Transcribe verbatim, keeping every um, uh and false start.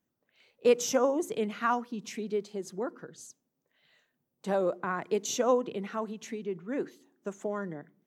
It shows in how he treated his workers. To, uh, it showed in how he treated Ruth, the foreigner.